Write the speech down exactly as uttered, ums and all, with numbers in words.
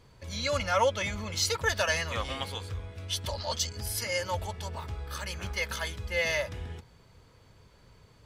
いいようになろうというふうにしてくれたらええのに。いやほんまそうですよ。人の人生のことばっかり見て書いて